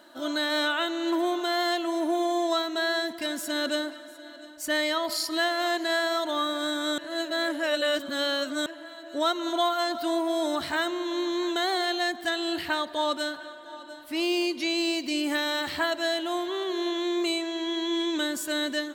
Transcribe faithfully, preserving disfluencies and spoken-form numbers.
أغنى عنه ماله وما كسب سيصلى نارا ذهلت وامرأته حمالة الحطب في جيدها حبل من مسد